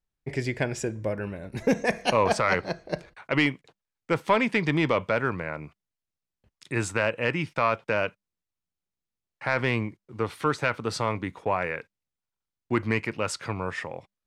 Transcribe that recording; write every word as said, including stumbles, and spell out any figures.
Because you kind of said Butterman. Oh, sorry. I mean, the funny thing to me about Better Man is that Eddie thought that having the first half of the song be quiet would make it less commercial.